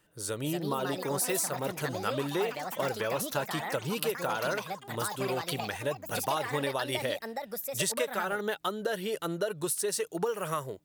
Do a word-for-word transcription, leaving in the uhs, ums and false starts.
जमीन मालिकों से समर्थन न मिलने और व्यवस्था की कमी के कारण मजदूरों की मेहनत बर्बाद होने वाली है, जिसके कारण मैं अंदर ही अंदर गुस्से से उबल रहा हूँ।